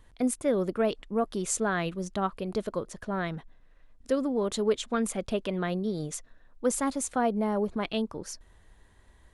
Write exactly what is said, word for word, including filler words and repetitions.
and still the great rocky slide was dark and difficult to climb, though the water which once had taken my knees was satisfied now with my ankles.